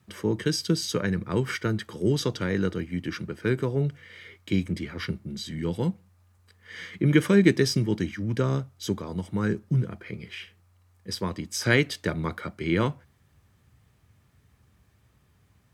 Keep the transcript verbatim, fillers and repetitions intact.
vor Christus zu einem Aufstand großer Teile der jüdischen Bevölkerung gegen die herrschenden Syrer. Im Gefolge dessen wurde Juda sogar nochmal unabhängig. Es war die Zeit der Makkabäer,